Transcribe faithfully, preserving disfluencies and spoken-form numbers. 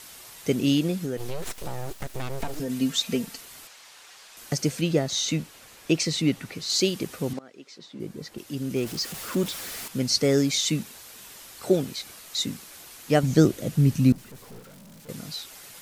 Den ene hedder livsglæde, og den anden hedder livslængde. Altså det er fordi jeg er syg. Ikke så syg at du kan se det på mig, ikke så syg at jeg skal indlægges akut, men stadig syg. Kronisk syg. Jeg ved at mit liv bliver kortere end også.